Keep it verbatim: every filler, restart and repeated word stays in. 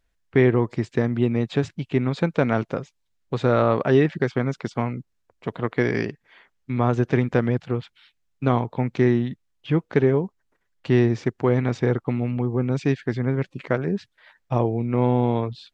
pero que estén bien hechas y que no sean tan altas. O sea, hay edificaciones que son, yo creo que de más de treinta metros. No, con que yo creo que se pueden hacer como muy buenas edificaciones verticales a unos